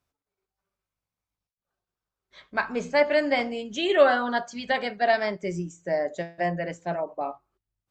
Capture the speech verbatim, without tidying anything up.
Ma mi stai prendendo in giro? È un'attività che veramente esiste, cioè vendere sta roba.